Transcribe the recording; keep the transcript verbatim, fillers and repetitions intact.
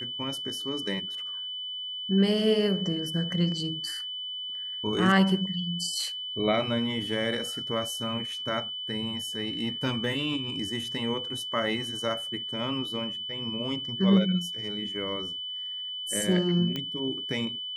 com as pessoas dentro. Meu Deus, não acredito. Pois Ai, que triste. lá na Nigéria a situação está tensa e, e também existem outros países africanos onde tem muita Hum, intolerância religiosa. É sim. muito, tem